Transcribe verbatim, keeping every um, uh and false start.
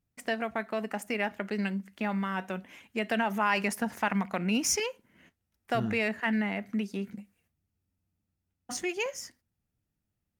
στο Ευρωπαϊκό Δικαστήριο Ανθρωπίνων Δικαιωμάτων για το ναυάγιο στο Φαρμακονήσι, το mm. οποίο είχαν πνιγεί πρόσφυγες.